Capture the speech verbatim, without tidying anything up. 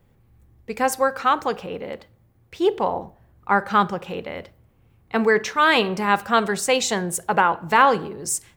Because we're complicated. People are complicated. And we're trying to have conversations about values